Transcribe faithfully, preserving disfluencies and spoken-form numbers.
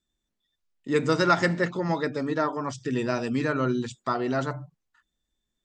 Y entonces la gente es como que te mira con hostilidad, de mira los espabilados